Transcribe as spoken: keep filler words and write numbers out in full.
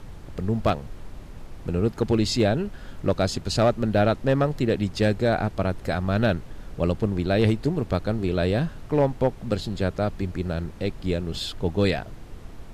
penumpang. Menurut kepolisian, lokasi pesawat mendarat memang tidak dijaga aparat keamanan, walaupun wilayah itu merupakan wilayah kelompok bersenjata pimpinan Egyanus Kogoya.